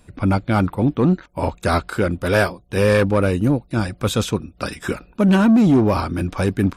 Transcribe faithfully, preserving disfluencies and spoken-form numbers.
พนักงานของตนออกจากเขื่อนไปแล้วแต่บ่ได้โยกย้ายประชาชนไต่เขื่อนปัญหามีอยู่ว่าแม่นไผเป็น